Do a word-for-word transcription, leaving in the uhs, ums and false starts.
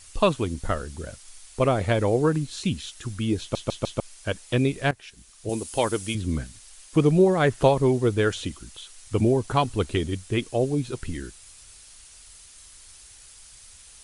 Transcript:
puzzling paragraph, but I had already ceased to be astonished at any action on the part of these men, for the more I thought over their secrets, the more complicated they always appeared.